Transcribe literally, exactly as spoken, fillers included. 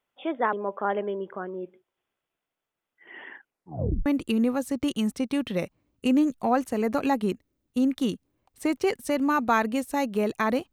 چه زبانی مکالمه می‌کنید؟ University institute ᱨᱮ ᱤᱧᱤᱧ ᱚᱞ ᱥᱮᱞᱮᱫᱚᱜ ᱞᱟᱹᱜᱤᱫ, ᱤᱧ ᱠᱤ ᱥᱮᱪᱮᱫ ᱥᱮᱨᱢᱟ ᱵᱟᱨᱜᱮᱥᱟᱭ ᱜᱮᱞ ᱟᱨᱮ